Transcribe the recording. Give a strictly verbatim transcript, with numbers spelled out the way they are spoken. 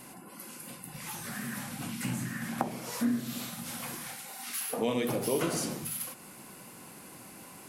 Boa noite a todos.